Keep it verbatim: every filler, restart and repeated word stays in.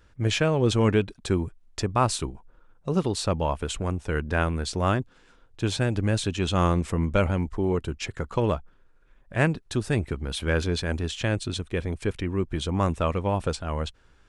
Michelle was ordered to Tibasu, a little sub-office one-third down this line, to send messages on from Berhampur to Chikakola, and to think of Miss Vezes and his chances of getting fifty rupees a month out of office hours,